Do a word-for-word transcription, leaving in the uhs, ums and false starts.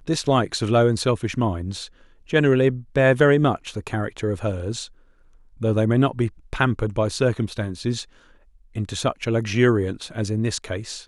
Dislikes of low and selfish minds generally bear very much the character of hers, though they may not be pampered by circumstances into such a luxuriance as in this case.